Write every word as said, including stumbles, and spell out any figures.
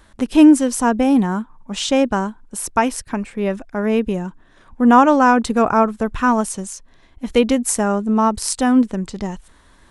The kings of Sabena, or Sheba, the spice country of Arabia, were not allowed to go out of their palaces. If they did so, the mob stoned them to death.